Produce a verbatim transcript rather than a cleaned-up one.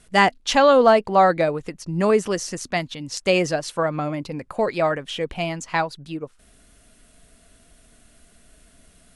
That cello-like Largo with its noiseless suspension stays us for a moment in the courtyard of Chopin's House Beautiful.